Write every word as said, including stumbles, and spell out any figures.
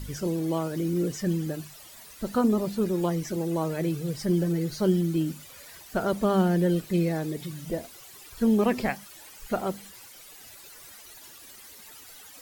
صلى الله عليه وسلم، فقام رسول الله صلى الله عليه وسلم يصلي فأطال القيام جدا، ثم ركع